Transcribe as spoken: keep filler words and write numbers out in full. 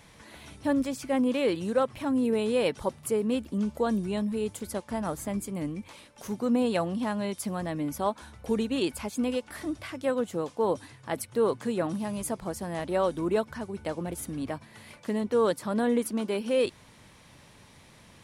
현지 시간 일 일 유럽 평의회의 법제 및 인권위원회에 출석한 어산지는 구금의 영향을 증언하면서 고립이 자신에게 큰 타격을 주었고 아직도 그 영향에서 벗어나려 노력하고 있다고 말했습니다. 그는 또 저널리즘에 대해